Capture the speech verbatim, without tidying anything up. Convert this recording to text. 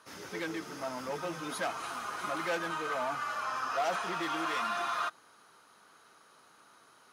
ఎందుకంటే ఇప్పుడు మనం లోపల చూసాం, మల్లికార్జునపురం రాత్రి డెలివరీ అయింది.